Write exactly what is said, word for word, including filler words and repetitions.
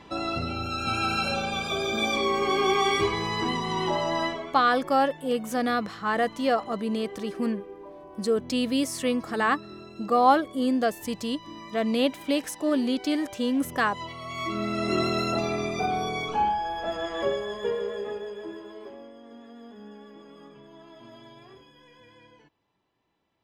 पालकर एकजना भारतीय अभिनेत्री हुन् जो टिभी शृङ्खला girl in the city raw नेटफ्लिक्सको little थिङ्ग्सका